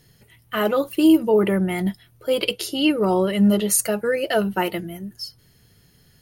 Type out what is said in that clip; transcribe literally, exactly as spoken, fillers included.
Adolphe Vorderman played a key role in the discovery of vitamins.